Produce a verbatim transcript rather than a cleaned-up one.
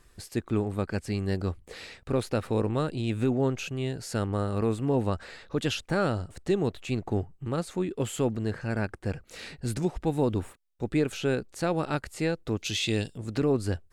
z cyklu wakacyjnego. Prosta forma i wyłącznie sama rozmowa, chociaż ta w tym odcinku ma swój osobny charakter. Z dwóch powodów. Po pierwsze, cała akcja toczy się w drodze.